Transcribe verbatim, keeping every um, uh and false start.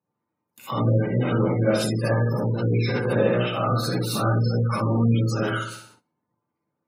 an der Universität und der Bischöfe der Staatsexamen Kanonenrecht